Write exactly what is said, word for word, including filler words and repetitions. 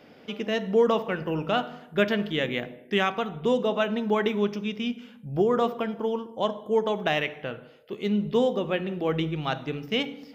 के तहत board of control का गठन किया गया। तो यहां पर दो गवर्निंग बॉडी हो चुकी थी, बोर्ड ऑफ कंट्रोल और कोर्ट ऑफ डायरेक्टर। तो इन दो गवर्निंग बॉडी के माध्यम से